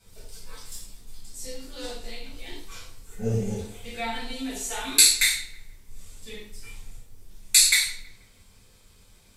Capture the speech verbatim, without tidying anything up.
Tilflyder dagen igen. Det gør han lige med det samme. Dybt.